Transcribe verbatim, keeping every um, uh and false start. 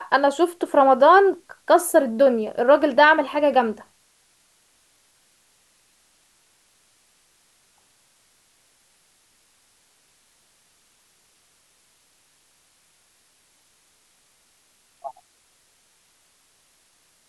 انا شفته في رمضان كسر الدنيا، الراجل ده عمل حاجة جامدة.